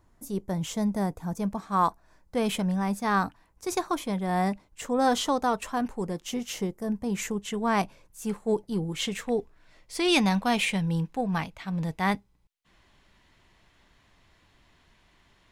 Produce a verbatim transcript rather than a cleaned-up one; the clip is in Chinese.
自己本身的条件不好，对选民来讲，这些候选人除了受到川普的支持跟背书之外，几乎一无是处，所以也难怪选民不买他们的单。